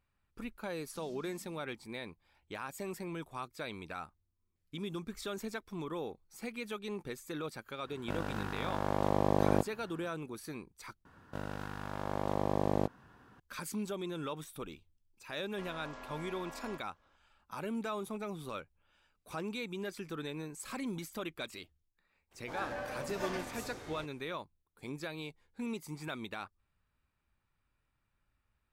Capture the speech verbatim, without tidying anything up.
아프리카에서 오랜 생활을 지낸 야생생물 과학자입니다. 이미 논픽션 세 작품으로 세계적인 베스트셀러 작가가 된 이력이 있는데요. 가재가 노래하는 곳은 작... 가슴 저미는 러브스토리, 자연을 향한 경이로운 찬가, 아름다운 성장소설, 관계의 민낯을 드러내는 살인 미스터리까지. 제가 가재본을 살짝 보았는데요. 굉장히 흥미진진합니다.